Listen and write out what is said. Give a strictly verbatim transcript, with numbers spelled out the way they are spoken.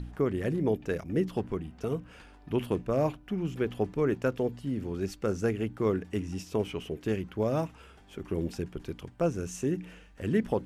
agricole et alimentaire métropolitain. D'autre part, Toulouse Métropole est attentive aux espaces agricoles existants sur son territoire, ce que l'on ne sait peut-être pas assez. Elle les protège.